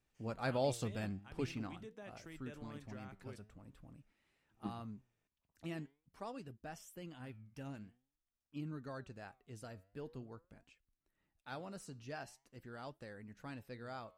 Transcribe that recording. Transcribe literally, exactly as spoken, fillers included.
what I've I mean, also man, been pushing I mean, on uh, through twenty twenty because with... of twenty twenty. Um, and probably the best thing I've done in regard to that is I've built a workbench. I want to suggest, if you're out there and you're trying to figure out